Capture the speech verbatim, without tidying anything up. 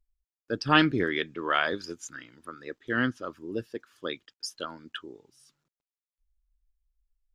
The time period derives its name from the appearance of lithic flaked stone tools.